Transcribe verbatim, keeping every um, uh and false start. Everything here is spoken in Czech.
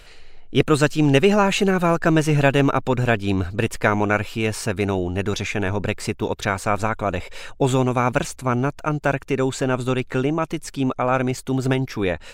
Je prozatím nevyhlášená válka mezi Hradem a Podhradím. Britská monarchie se vinou nedořešeného Brexitu otřásá v základech. Ozónová vrstva nad Antarktidou se navzdory klimatickým alarmistům zmenšuje.